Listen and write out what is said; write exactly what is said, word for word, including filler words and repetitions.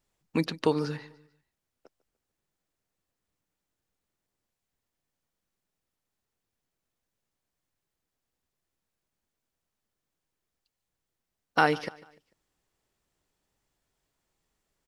Muito bom, Zé. Ai, cara.